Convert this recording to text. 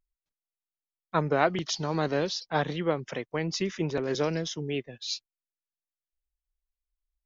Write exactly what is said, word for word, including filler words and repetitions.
Amb hàbits nòmades arriba amb freqüència fins a les zones humides.